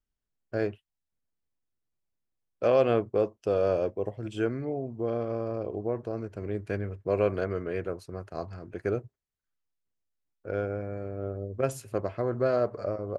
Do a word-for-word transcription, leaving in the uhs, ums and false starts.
هاي. اه انا بقت بروح الجيم وب... وبرضه عندي تمرين تاني بتمرن ام ام اي لو سمعت عنها قبل كده. أه بس فبحاول بقى ابقى